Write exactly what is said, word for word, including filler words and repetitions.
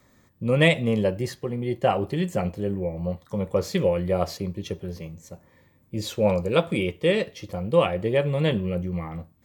Non è nella disponibilità utilizzante dell'uomo, come qualsivoglia semplice presenza. Il suono della quiete, citando Heidegger, non è nulla di umano.